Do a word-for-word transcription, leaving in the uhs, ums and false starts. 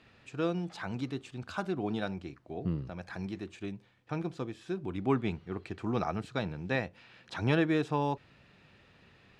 대출은 장기 대출인 카드론이라는 게 있고 음. 그다음에 단기 대출인 현금 서비스, 뭐 리볼빙 이렇게 둘로 나눌 수가 있는데 작년에 비해서